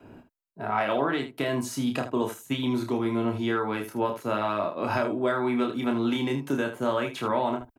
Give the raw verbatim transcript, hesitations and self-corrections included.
I already can see a couple of themes going on here with what, uh, how, where we will even lean into that uh, later on.